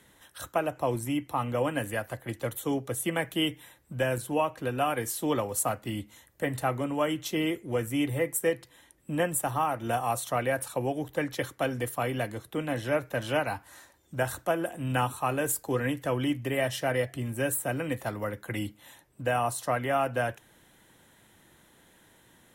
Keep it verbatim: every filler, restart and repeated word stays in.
خپل پوځي پانګونه زیاته کړي ترڅو په سیمه کې د ځواک لارې سوله وساتي. پینټاګون وایي چې وزیر هیګزټ نن سهار له استرالیا څخه وغوښتل چې خپل دفاعي لګښتونه ژر تر ژره د خپل ناخالص کورني تولید درې اعشاریه پنځه سلنې ته لوړ کړي. د استرالیا د